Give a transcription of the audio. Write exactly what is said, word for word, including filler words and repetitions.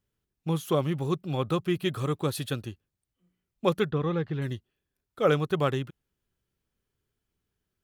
ମୋ ସ୍ୱାମୀ ବହୁତ ମଦ ପିଇକି ଘରକୁ ଆସିଚନ୍ତି । ମତେ ଡର ଲାଗିଲାଣି, କାଳେ ମତେ ବାଡ଼େଇବେ ।